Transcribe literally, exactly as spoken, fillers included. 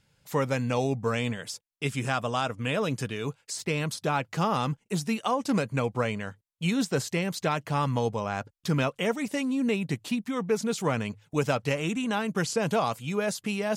For the no-brainers, if you have a lot of mailing to do, Stamps dot com is the ultimate no-brainer. Use the Stamps dot com mobile app to mail everything you need to keep your business running with up to eighty-nine percent off U S P S